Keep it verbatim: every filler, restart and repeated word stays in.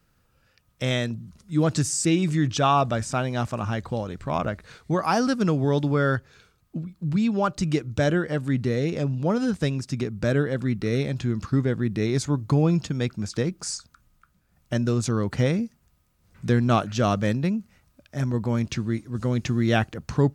and you want to save your job by signing off on a high quality product. Where I live in a world where we want to get better every day. And one of the things to get better every day and to improve every day is we're going to make mistakes, and those are okay. They're not job ending, and we're going to re- we're going to react appropriately